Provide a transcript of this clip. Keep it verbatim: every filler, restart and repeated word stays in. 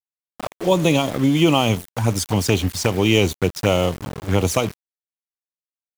one thing, I, I mean, you and I have had this conversation for several years, but uh, we had a slight